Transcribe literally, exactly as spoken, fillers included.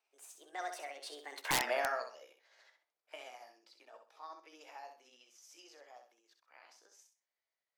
military achievements primarily. And, you know, Pompey had these, Caesar had these, Crassus